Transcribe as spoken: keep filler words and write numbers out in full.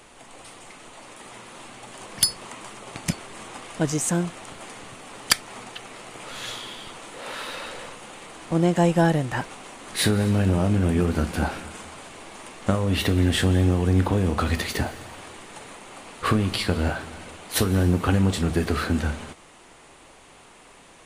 おじさん、お願いがあるんだ。数年前の雨の夜だった。青い瞳の少年が俺に声をかけてきた。雰囲気からそれなりの金持ちの出と踏んだ。